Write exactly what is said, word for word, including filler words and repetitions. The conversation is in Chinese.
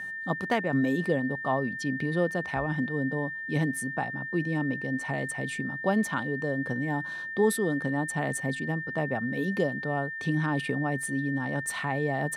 啊，不代表每一个人都高语境。比如说在台湾很多人都也很直白嘛，不一定要每个人猜来猜去嘛。官场有的人可能要，多数人可能要猜来猜去，但不代表每一个人都要听他的弦外之音啊，要猜呀、啊，要